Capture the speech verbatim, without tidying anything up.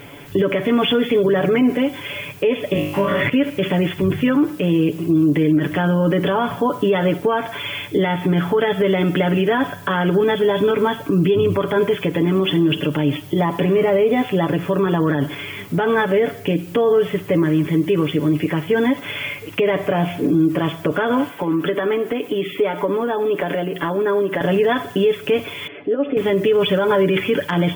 lo que hacemos hoy singularmente es eh, corregir esa disfunción eh, del mercado de trabajo y adecuar las mejoras de la empleabilidad a algunas de las normas bien importantes que tenemos en nuestro país. La primera de ellas, la reforma laboral. Van a ver que todo el sistema de incentivos y bonificaciones queda tras, trastocado completamente y se acomoda a, única, a una única realidad, y es que los incentivos se van a dirigir al